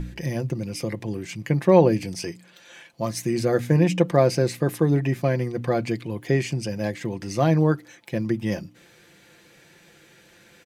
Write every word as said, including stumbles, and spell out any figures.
and the Minnesota Pollution Control Agency. Once these are finished, a process for further defining the project locations and actual design work can begin.